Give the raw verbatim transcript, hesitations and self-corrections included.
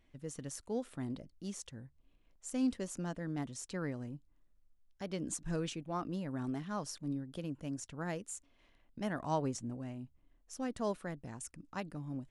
to visit a school friend at Easter, saying to his mother magisterially, "I didn't suppose you'd want me around the house when you were getting things to rights. Men are always in the way, so I told Fred Bascom I'd go home with